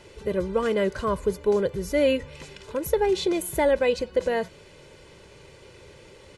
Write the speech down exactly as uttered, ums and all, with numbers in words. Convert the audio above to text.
that a rhino calf was born at the zoo, conservationists celebrated the birth